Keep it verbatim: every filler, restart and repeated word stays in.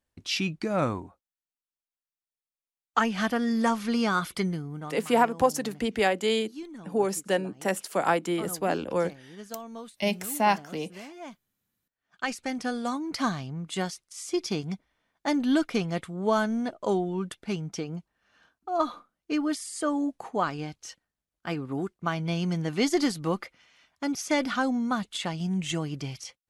Did she go? I had a lovely afternoon on If you have a positive P P I D, you know horse then like. Test for I D on as well. Or Exactly. No I spent a long time just sitting and looking at one old painting. Oh, it was so quiet. I wrote my name in the visitors' book and said how much I enjoyed it.